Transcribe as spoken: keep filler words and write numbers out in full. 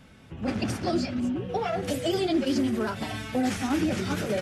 With explosions, or an alien invasion in Morocco, or a zombie apocalypse.